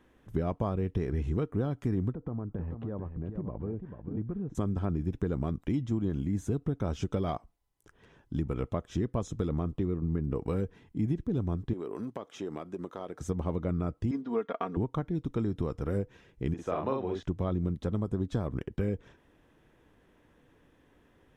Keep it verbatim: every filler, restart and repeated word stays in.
ව්‍යාපාරයට එරෙහිව ක්‍රියා කිරීමට තමන්ට හැකියාවක් නැති බව ලිබරල් සඳහන් ඉදිරිපෙළ මන්ත්‍රී ජූලියන් ලීස ප්‍රකාශ කළා. ලිබරල් පක්ෂයේ පසුපෙළ මන්ත්‍රීවරුන් මෙන් නොව ඉදිරිපෙළ මන්ත්‍රීවරුන් පක්ෂයේ මධ්‍යම කාරක සභාව ගන්නා තීන්දුවලට අනුව කටයුතු කළ යුතු අතර එනිසාම වොයිස් ටු පාර්ලිමේන්තු ජනමත විචාරණයට